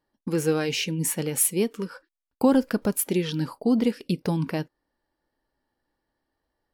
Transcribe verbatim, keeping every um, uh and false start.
вызывающий мысль о светлых, коротко подстриженных кудрях и тонкой